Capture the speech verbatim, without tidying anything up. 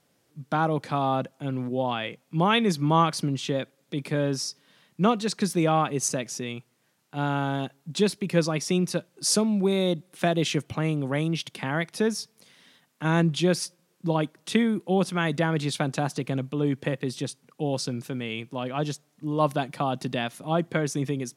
battle card and why. Mine is marksmanship, because not just because the art is sexy, uh, just because I seem to some weird fetish of playing ranged characters, and just like two automatic damage is fantastic, and a blue pip is just awesome for me. Like, I just love that card to death. I personally think it's